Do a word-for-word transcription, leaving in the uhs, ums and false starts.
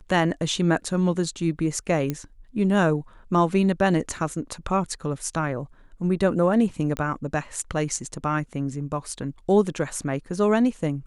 Then, as she met her mother's dubious gaze, "You know, Malvina Bennett hasn't a particle of style, and we don't know anything about the best places to buy things in Boston, or the dressmakers, or anything."